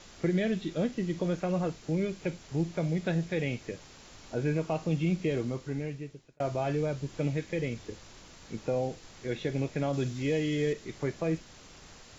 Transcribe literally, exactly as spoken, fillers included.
primeiro, de, antes de começar no rascunho, você busca muita referência. Às vezes eu passo um dia inteiro, meu primeiro dia de trabalho é buscando referência. Então eu chego no final do dia e, e foi só isso.